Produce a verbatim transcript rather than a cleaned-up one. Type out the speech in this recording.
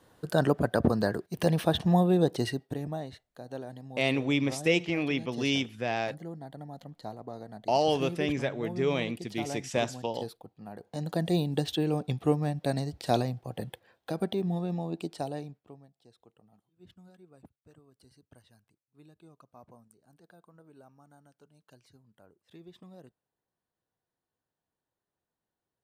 దాంట్లో పట్టపొందాడు. ఇతని first movie వచ్చేసి 'ప్రేమ ఇష్క్ కథలు' అనే And మూవీలో we డ్రాయింగ్ mistakenly కోచ్‌గా చేశాడు. believe that అందులో నటన మాత్రం చాలా బాగా నటించాడు. all of the things Sri Vishnu that we're movie doing మూవీకి to be చాలా ఇంప్రూవ్‌మెంట్ successful చేసుకుంటున్నాడు. ఎందుకంటే ఇండస్ట్రీలో ఇంప్రూవ్‌మెంట్ అనేది చాలా ఇంపార్టెంట్. కాబట్టి మూవీ మూవీకి చాలా ఇంప్రూవ్‌మెంట్ చేసుకుంటున్నాడు. విష్ణు గారి వైఫ్ పేరు వచ్చేసి ప్రశాంతి. వీళ్ళకి ఒక పాప ఉంది. అంతేకాకుండా వీళ్ళ అమ్మా నాన్నతోని కలిసి ఉంటాడు. శ్రీ విష్ణు గారు